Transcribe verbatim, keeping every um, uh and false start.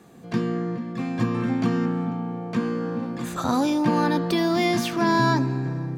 If all you wanna do is run,